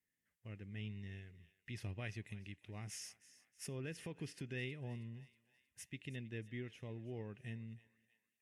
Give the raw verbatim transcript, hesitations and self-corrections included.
what are the main uh, piece of advice you can give to us. So let's focus today on speaking in the virtual world. And